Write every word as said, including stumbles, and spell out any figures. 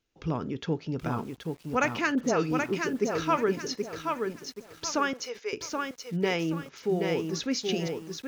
plant you're talking about. You're talking what about. I can tell you, what I can the, tell the current, you, the current, the current scientific, scientific name for name the Swiss cheese, the Swiss